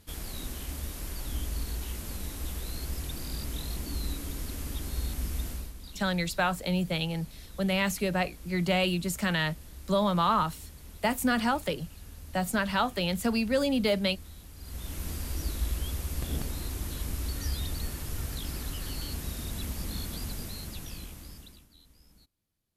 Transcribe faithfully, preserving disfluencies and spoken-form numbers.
Telling your spouse anything, and when they ask you about your day, you just kind of blow them off. That's not healthy. That's not healthy. And so we really need to make